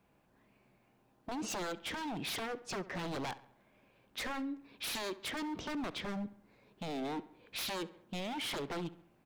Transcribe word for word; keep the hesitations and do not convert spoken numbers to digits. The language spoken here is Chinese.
您写春雨收就可以了。春是春天的春，雨是雨水的雨。